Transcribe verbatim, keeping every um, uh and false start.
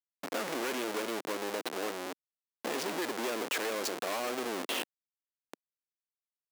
Oh, ready, ready for me next morning. Is it good to be on the trail as a dog?